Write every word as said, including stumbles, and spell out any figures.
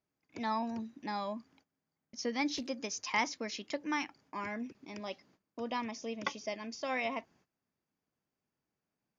No, no. So then she did this test where she took my arm and like pulled down my sleeve and she said, "I'm sorry, I have